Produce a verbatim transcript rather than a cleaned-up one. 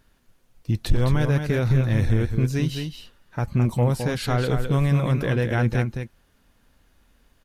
Die Türme der Kirchen erhöhten sich, hatten große Schallöffnungen und elegante